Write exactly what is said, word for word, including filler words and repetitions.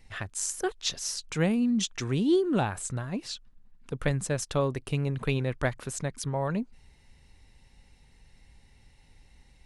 had such a strange dream last night," the princess told the king and queen at breakfast next morning.